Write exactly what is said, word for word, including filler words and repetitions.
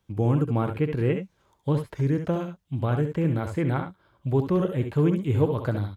ᱵᱚন্ᱰ market ᱨᱮ ᱚᱥᱛᱷᱤᱨᱚᱛᱟ ᱵᱟᱨᱮᱛᱮ ᱱᱟᱥᱮᱱᱟᱜ ᱵᱚᱛᱚᱨ ᱟᱹᱭᱠᱟᱹᱣᱤᱧ ᱮᱦᱚᱵ ᱟᱠᱟᱱᱟ ᱾